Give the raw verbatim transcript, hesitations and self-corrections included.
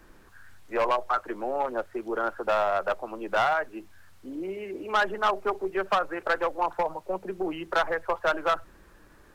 violar o patrimônio, a segurança da, da comunidade, e imaginar o que eu podia fazer para, de alguma forma, contribuir para a ressocialização